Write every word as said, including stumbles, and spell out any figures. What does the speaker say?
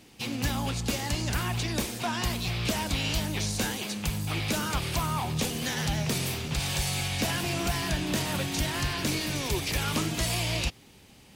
You know it's getting hard to fight. You got me in your sight. I'm gonna fall tonight. Got me right and every time you come on.